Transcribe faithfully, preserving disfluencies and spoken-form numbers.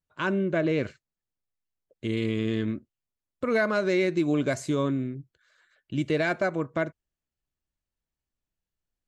Anda a Leer, eh, programa de divulgación literata por parte